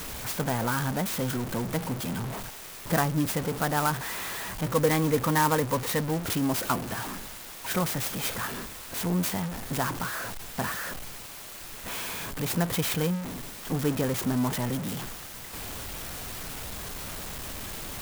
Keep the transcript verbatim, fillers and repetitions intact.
z tvé láhve se žlutou tekutinou. Krajnice vypadala, jako by na ní vykonávali potřebu přímo z auta. Šlo se stěžka. Slunce, zápach, prach. Když jsme přišli, uviděli jsme moře lidí.